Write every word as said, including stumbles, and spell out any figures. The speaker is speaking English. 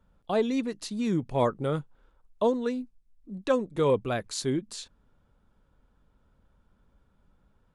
I leave it to you, partner. Only don't go a black suit.